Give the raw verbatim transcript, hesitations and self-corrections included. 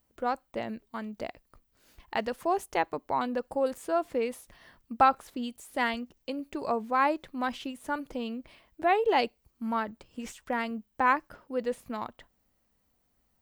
brought them on deck. At the first step upon the cold surface, Buck's feet sank into a white, mushy something very like mud. He sprang back with a snort.